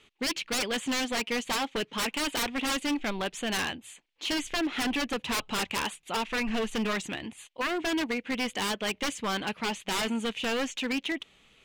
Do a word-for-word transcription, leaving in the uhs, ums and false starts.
Reach great listeners like yourself with podcast advertising from Libsyn Ads. Choose from hundreds of top podcasts offering host endorsements, or run a reproduced ad like this one across thousands of shows to reach your